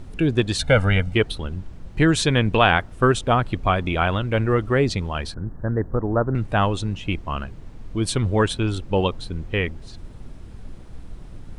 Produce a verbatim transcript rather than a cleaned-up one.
After the discovery of Gippsland, Pearson and Black first occupied the island under a grazing license, and they put eleven thousand sheep on it, with some horses, bullocks, and pigs.